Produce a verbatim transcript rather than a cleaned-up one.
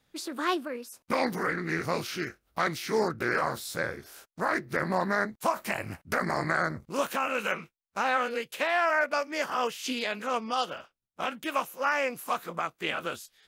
Survivors. Don't bring me Hoshi. I'm sure they are safe. Right, Demoman? Fucking Demoman. Look out of them. I only care about me Hoshi and her mother. I don't give a flying fuck about the others.